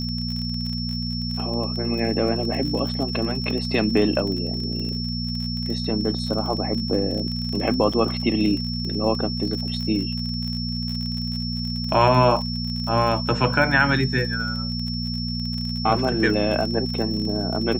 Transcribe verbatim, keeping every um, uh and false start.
هو فيلم جامد أوي، أنا باحبه أصلًا كمان كريستيان بيل أوي يعني، كريستيان بيل الصراحة باحب باحب أدوار كتير ليه، اللي هو كان في The Prestige. اه اه تفكرني عمل ايه تاني انا عمل افتكر. أمريكان أمريكان